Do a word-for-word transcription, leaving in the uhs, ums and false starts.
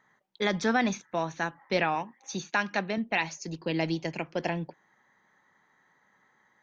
La giovane sposa, però, si stanca ben presto di quella vita troppo tranquilla.